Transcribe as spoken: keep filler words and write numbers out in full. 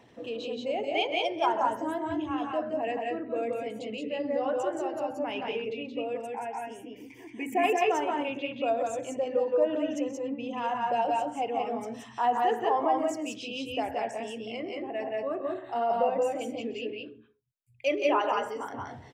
location there. Then in Rajasthan we have the Bharatpur Bird Sanctuary where lots and lots of migratory birds are seen. Besides migratory birds, in the local region we have doves, herons as the common species that are seen in Bharatpur uh, Bird Sanctuary in Rajasthan.